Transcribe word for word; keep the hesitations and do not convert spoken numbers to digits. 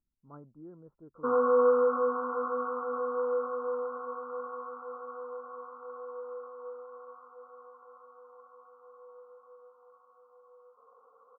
My dear Mister